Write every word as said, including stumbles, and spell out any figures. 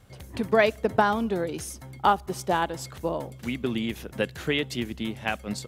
to break the boundaries of the status quo. We believe that creativity happens